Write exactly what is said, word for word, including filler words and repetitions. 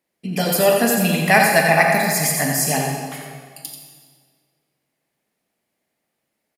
dels ordes militars de caràcter assistencial.